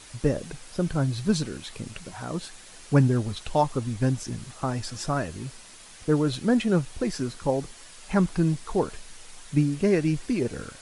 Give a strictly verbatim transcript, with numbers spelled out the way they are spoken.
bed. Sometimes visitors came to the house, when there was talk of events in high society. There was mention of places called Hampton Court, the Gaiety Theatre,